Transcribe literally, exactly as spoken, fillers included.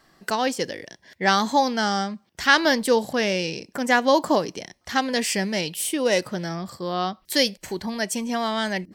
高一些的人，然后呢他们就会更加 vocal 一点，他们的审美趣味可能和最普通的千千万万的